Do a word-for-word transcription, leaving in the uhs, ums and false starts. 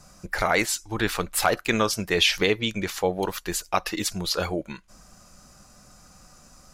Kreis wurde von Zeitgenossen der schwerwiegende Vorwurf des Atheismus erhoben.